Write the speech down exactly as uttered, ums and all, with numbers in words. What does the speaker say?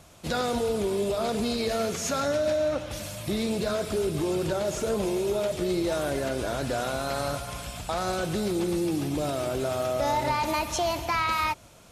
Tak menua biasa hingga kegoda semua pria yang ada. Aduh malam kerana cinta